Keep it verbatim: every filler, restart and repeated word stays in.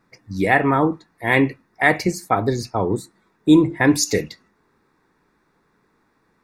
Yarmouth and at his father's house in Hampstead.